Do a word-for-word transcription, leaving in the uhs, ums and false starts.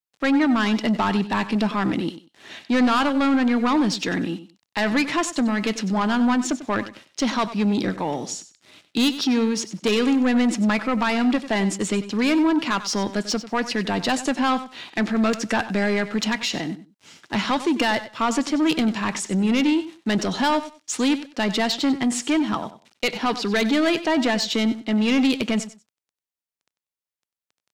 Bring your mind and body back into harmony. You're not alone on your wellness journey. Every customer gets one-on-one support to help you meet your goals. E Q's Daily Women's Microbiome Defense is a three in one capsule that supports your digestive health and promotes gut barrier protection. A healthy gut positively impacts immunity, mental health, sleep, digestion, and skin health. It helps regulate digestion, immunity against